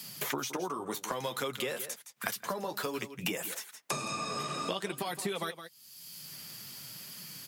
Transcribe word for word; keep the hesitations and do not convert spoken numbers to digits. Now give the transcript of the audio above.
First order with promo code GIFT. That's promo code GIFT. Welcome to part two of our